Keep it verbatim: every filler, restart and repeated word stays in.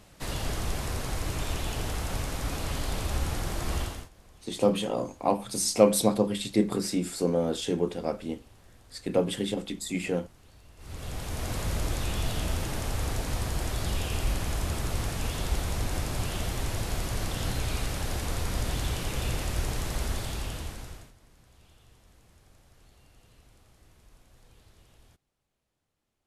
Ich glaube, ich auch, das, ich glaube, das macht auch richtig depressiv, so eine Chemotherapie. Das geht, glaube ich, richtig auf die Psyche.